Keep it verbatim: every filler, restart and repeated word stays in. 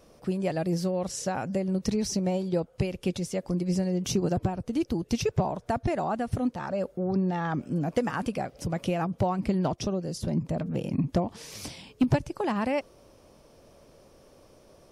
quindi alla risorsa del nutrirsi meglio perché ci sia condivisione del cibo da parte di tutti, ci porta però ad affrontare una, una tematica, insomma, che era un po' anche il nocciolo del suo intervento. In particolare